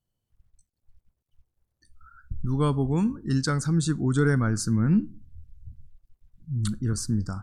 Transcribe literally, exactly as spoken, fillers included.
누가복음 일 장 삼십오 절의 말씀은 이렇습니다.